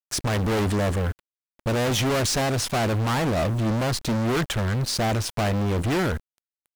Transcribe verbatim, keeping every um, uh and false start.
my brave lover. But as you are satisfied of my love, you must in your turn satisfy me of yours.